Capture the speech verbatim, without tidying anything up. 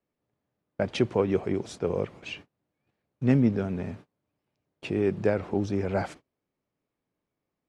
بر چه پایه های استوار باشه. نمیدانه که در حوزه رفع